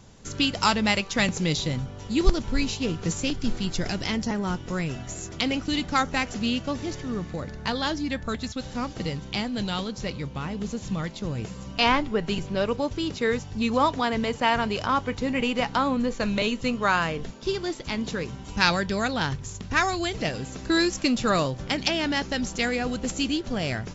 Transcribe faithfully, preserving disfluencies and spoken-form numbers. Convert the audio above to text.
Speed automatic transmission. You will appreciate the safety feature of anti-lock brakes. An included Carfax Vehicle History Report allows you to purchase with confidence and the knowledge that your buy was a smart choice. And with these notable features, you won't want to miss out on the opportunity to own this amazing ride. Keyless entry, power door locks, power windows, cruise control, an A M F M stereo with a C D player,